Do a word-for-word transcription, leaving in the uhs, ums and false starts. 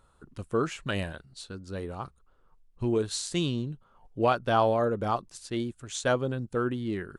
"The first man," said Zadok, "who has seen what thou art about to see for seven and thirty years."